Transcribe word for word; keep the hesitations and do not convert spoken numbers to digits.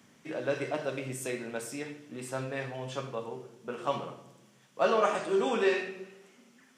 الذي أتى به السيد المسيح اللي سماه هون شبهه بالخمرة، وقال له رح تقولوا لي